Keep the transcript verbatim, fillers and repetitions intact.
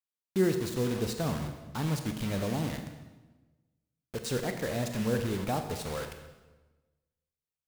Here is the sword of the stone. I must be king of the land. But Sir Ector asked him where he had got the sword.